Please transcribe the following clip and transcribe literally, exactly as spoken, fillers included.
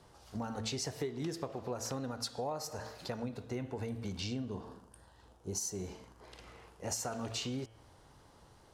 Uma notícia feliz para a população de Matos Costa, que há muito tempo vem pedindo esse, essa notícia.